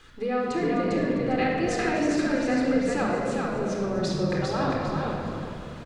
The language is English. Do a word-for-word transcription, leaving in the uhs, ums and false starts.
The alternative that at these prices presents itself is lower spoken aloud.